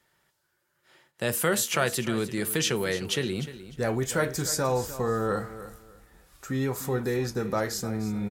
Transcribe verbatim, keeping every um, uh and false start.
They first tried to do it the official way in Chile. Yeah, we tried to sell for three or four days the bikes in